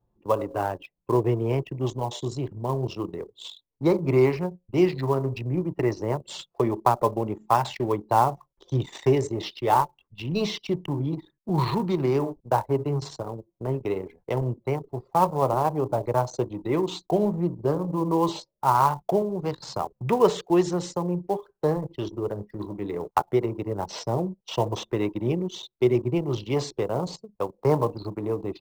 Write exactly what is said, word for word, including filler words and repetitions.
espiritualidade proveniente dos nossos irmãos judeus. E a Igreja, desde o ano de mil e trezentos, foi o Papa Bonifácio oitavo que fez este ato de instituir o jubileu da redenção na Igreja. É um tempo favorável da graça de Deus, convidando-nos à conversão. Duas coisas são importantes durante o jubileu. A peregrinação, somos peregrinos, peregrinos de esperança, é o tema do jubileu deste